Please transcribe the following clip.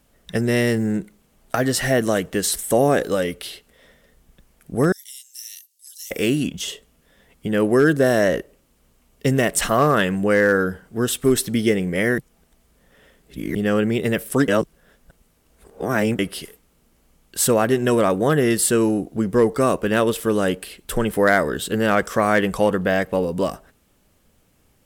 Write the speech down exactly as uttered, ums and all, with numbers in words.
And then I just had like this thought, like, we're in that age, you know, we're that in that time where we're supposed to be getting married, you know what I mean? And it freaked out. Like, so I didn't know what I wanted, so we broke up, and that was for like twenty-four hours, and then I cried and called her back, blah, blah, blah.